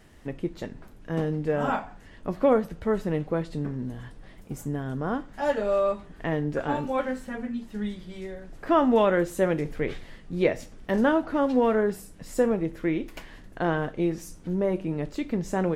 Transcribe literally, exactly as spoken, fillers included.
in a kitchen. And uh, ah. of course the person in question uh, is Nama. Hello. And Calmwater seventy-three here. Calmwater seventy-three. Yes. And now Calmwater seventy-three uh, is making a chicken sandwich